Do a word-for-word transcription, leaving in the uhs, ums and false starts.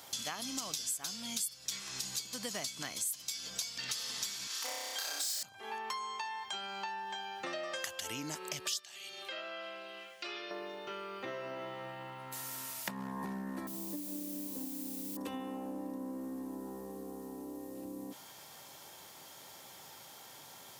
danima od osamnaest do devetnaest. Katarina Epstein.